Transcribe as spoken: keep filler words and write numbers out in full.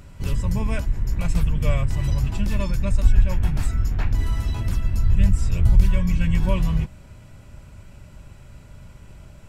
osobowe, klasa druga samochody ciężarowe, klasa trzecia autobusy. Więc powiedział mi, że nie wolno mi